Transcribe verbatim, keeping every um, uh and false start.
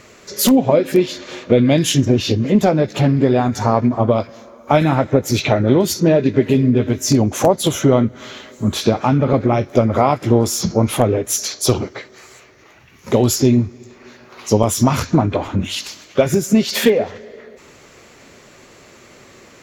Zu häufig, wenn Menschen sich im Internet kennengelernt haben, aber einer hat plötzlich keine Lust mehr, die beginnende Beziehung fortzuführen und der andere bleibt dann ratlos und verletzt zurück. Ghosting, sowas macht man doch nicht. Das ist nicht fair.